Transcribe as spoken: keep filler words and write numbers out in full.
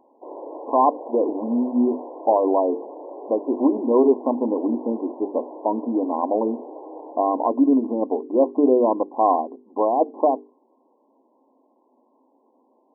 props that we are like, like if we notice something that we think is just a funky anomaly, um, I'll give you an example. Yesterday on the pod, Brad Tuck